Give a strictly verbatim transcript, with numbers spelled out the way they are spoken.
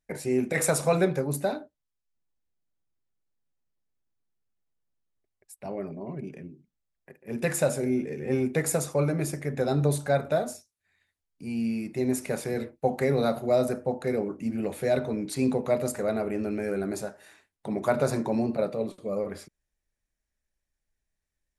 Si el Texas Hold'em te gusta, está bueno, ¿no? El, el- el Texas, el, el- el Texas Hold'em ese que te dan dos cartas y tienes que hacer póker o dar jugadas de póker o- y blofear con cinco cartas que van abriendo en medio de la mesa, como cartas en común para todos los jugadores.